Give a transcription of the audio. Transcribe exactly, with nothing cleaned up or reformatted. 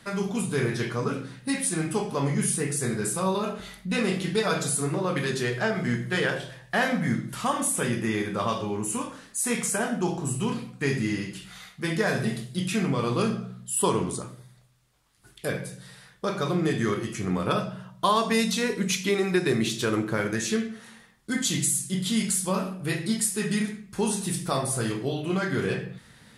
dokuz derece kalır. Hepsinin toplamı yüz sekseni de sağlar. Demek ki B açısının alabileceği en büyük değer, en büyük tam sayı değeri daha doğrusu seksen dokuzdur dedik. Ve geldik iki numaralı sorumuza. Evet. Bakalım ne diyor iki numara? A B C üçgeninde demiş canım kardeşim. üç x, iki x var ve x de bir pozitif tam sayı olduğuna göre